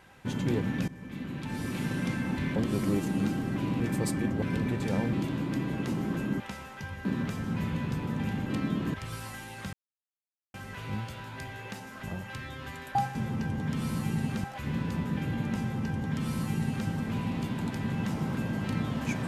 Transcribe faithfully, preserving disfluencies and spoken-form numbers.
Stil. Und wir driften. Need for Speed und G T A.